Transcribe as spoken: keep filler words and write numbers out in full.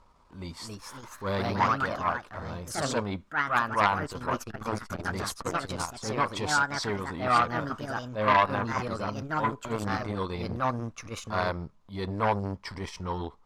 least, least where you might get like, I don't know, so, so many brands, brands of like protein least protein nuts. So not just cereals that you said. There are no building, your non-traditional, your non-traditional